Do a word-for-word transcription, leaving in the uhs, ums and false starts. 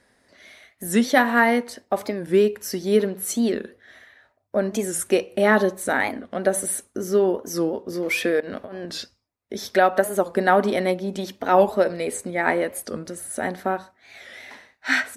Sicherheit auf dem Weg zu jedem Ziel und dieses Geerdetsein. Und das ist so, so, so schön. Und ich glaube, das ist auch genau die Energie, die ich brauche im nächsten Jahr jetzt. Und das ist einfach